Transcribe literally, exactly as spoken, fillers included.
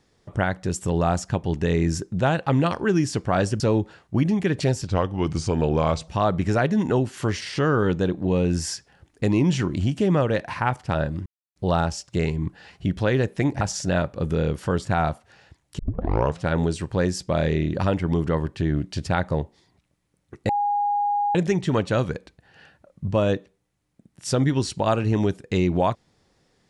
practice the last couple days that I'm not really surprised. So we didn't get a chance to talk about this on the last pod because I didn't know for sure that it was an injury. He came out at halftime last game. He played, I think, a snap of the first half. Halftime was replaced by Hunter, moved over to to tackle. And I didn't think too much of it, but some people spotted him with a walk